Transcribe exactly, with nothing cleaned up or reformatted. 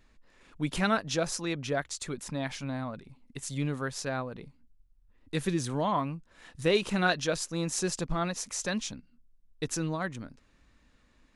We cannot justly object to its nationality, its universality. If it is wrong, they cannot justly insist upon its extension, its enlargement.